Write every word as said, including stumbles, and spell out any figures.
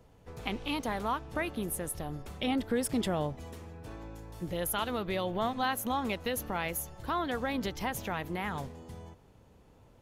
an anti-lock braking system, and cruise control. This automobile won't last long at this price. Call and arrange a test drive now.